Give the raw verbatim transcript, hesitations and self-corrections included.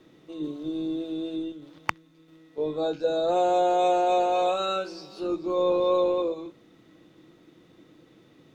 وغدا الزغو